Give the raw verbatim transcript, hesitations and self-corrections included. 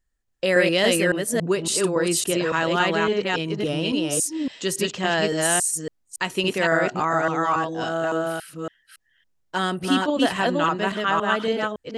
areas and listen which stories get highlighted in games, just because I think there are a lot of um, people that have not been highlighted